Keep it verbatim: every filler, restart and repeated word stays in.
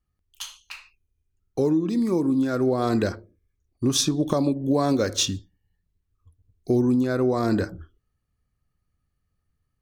Olulimi Olunyarwanda lusibuka mu ggwanga ki? Olunyarwanda